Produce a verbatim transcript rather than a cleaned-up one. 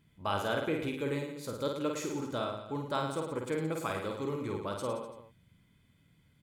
बाजारपेठीकडेन सतत लक्ष उरता पूण तांचो प्रचंड फायदो करून घेवपाचो